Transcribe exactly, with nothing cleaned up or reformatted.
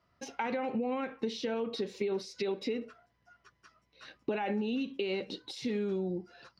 I don't want the show to feel stilted, but I need it to